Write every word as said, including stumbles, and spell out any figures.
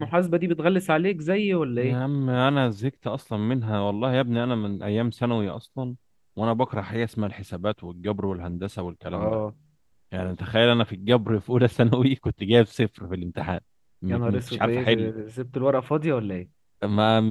المحاسبة دي بتغلس عليك زيي ولا يا ايه؟ عم انا زهقت اصلا منها والله يا ابني، انا من ايام ثانوي اصلا وانا بكره حاجه اسمها الحسابات والجبر والهندسه والكلام ده. اه. يعني تخيل انا في الجبر في اولى ثانوي كنت جايب صفر في الامتحان. يا م- نهار مش اسود، ده عارف احل. ايه؟ سبت الورقة فاضية ولا ايه؟ ما